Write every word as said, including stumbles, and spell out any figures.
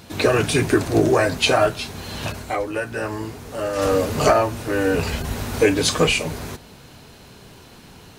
security people who are in charge, I will let them uh, have uh, a discussion.